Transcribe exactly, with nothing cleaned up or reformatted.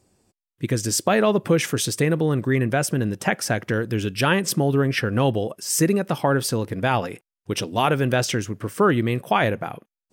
Because despite all the push for sustainable and green investment in the tech sector, there's a giant smoldering Chernobyl sitting at the heart of Silicon Valley, which a lot of investors would prefer you remain quiet about.